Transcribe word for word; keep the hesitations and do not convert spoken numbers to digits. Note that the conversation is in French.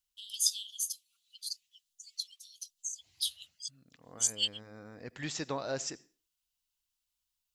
Ouais, euh, et plus c'est dans, ah, c'est